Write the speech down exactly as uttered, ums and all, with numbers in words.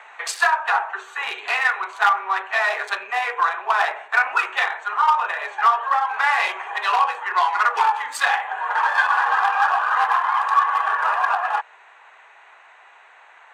Except after C, and when sounding like A is a neighbor and way, and on weekends and holidays and all throughout May, and you'll always be wrong no matter what you say.